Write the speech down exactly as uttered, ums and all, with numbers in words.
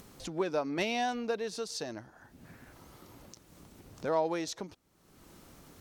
with a man that is a sinner. They're always complaining.